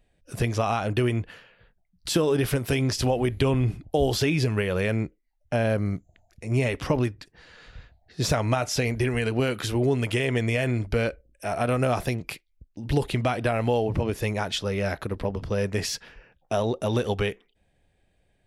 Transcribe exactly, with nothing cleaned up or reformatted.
things like that, and doing totally different things to what we'd done all season, really. And um, and yeah, it probably just sound mad saying it didn't really work because we won the game in the end. But I, I don't know. I think looking back, Darren Moore would probably think, actually, yeah, I could have probably played this a, a little bit